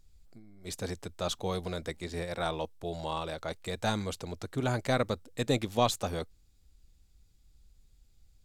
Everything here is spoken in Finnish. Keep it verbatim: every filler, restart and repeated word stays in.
mistä sitten taas Koivunen teki siihen erään loppuun maalia ja kaikkea tämmöistä, mutta kyllähän Kärpät etenkin vastahyökkäyksessä